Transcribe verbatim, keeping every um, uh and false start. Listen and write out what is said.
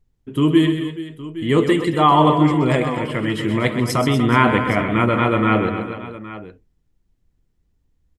YouTube, e eu tenho que dar aula pros moleques, praticamente. Os moleques não sabem nada, cara. Nada, nada, nada.